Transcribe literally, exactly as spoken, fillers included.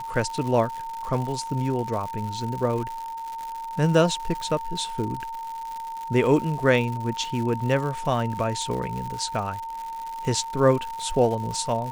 crested lark crumbles the mule droppings in the road, and thus picks up his food, the oaten grain which he would never find by soaring in the sky, his throat swollen with song.